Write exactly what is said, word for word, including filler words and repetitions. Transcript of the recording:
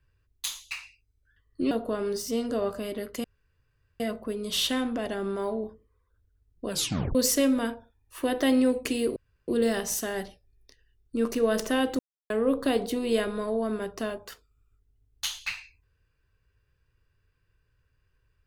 Nyuma kwa mzinga wakaelekea kwenye shamba la maua. Kusema, fuata nyuki ule asali. Nyuki watatu wakaruka juu ya maua matatu.